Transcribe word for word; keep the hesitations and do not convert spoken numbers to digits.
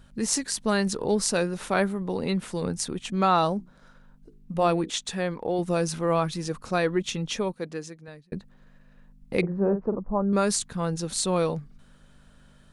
This explains also the favourable influence which male, by which term all those varieties of clay rich in chalk are designated, exerts upon most kinds of soil.